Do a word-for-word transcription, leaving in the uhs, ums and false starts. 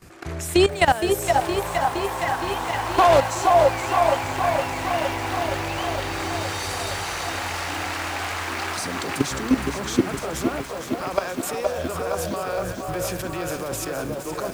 Seniors, seniors, seniors, seniors, coach, coach, coach, coach. Aber erzähl doch erstmal ein bisschen von dir, Sebastian. Wo kommt